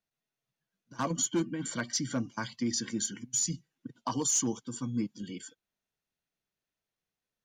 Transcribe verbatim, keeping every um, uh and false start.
Daarom steunt mijn fractie vandaag deze resolutie met alle soorten van medeleven.